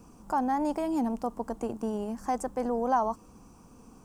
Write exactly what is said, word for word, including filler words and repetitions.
ก่อนหน้านี้ก็ยังเห็นทำตัวปกติดีใครจะไปรู้ล่ะว่า